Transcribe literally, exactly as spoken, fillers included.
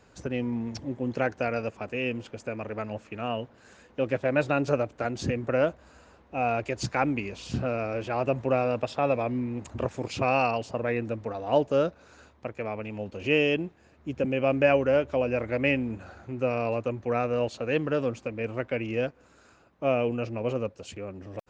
Tenim un contracte ara de fa temps, que estem arribant al final, i el que fem és anar-nos adaptant sempre a aquests canvis. Ja la temporada passada vam reforçar el servei en temporada alta, perquè va venir molta gent, i també vam veure que l'allargament de la temporada del setembre doncs, també requeria unes noves adaptacions.